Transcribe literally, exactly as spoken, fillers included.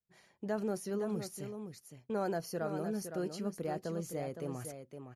давно свело мышцы, но она все равно настойчиво пряталась за этой маской.